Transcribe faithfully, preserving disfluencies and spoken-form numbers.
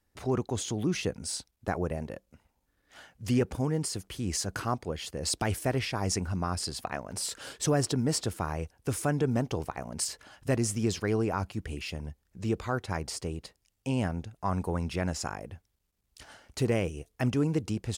political solutions that would end it. The opponents of peace accomplish this by fetishizing Hamas's violence so as to mystify the fundamental violence that is the Israeli occupation, the apartheid state, and ongoing genocide. Today, I'm doing the Deep History